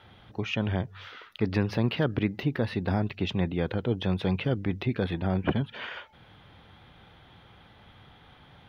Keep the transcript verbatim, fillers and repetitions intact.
Question है कि जनसंख्या वृद्धि का सिद्धांत किसने दिया था? तो जनसंख्या वृद्धि का सिद्धांत फ्रेंड्स